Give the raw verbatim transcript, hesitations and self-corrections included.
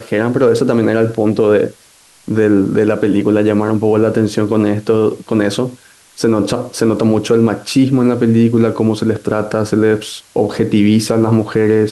eran, pero eso también era el punto de, de, de la película, llamar un poco la atención con esto, con eso. Se nota, se nota mucho el machismo en la película, cómo se les trata, se les objetiviza a las mujeres.